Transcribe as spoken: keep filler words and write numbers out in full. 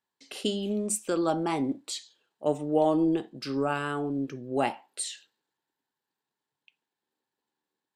keens the lament of one drowned wet.